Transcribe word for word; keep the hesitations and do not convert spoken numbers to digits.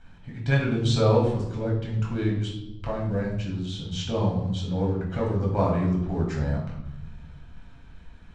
He contented himself with collecting twigs, pine branches, and stones in order to cover the body of the poor tramp.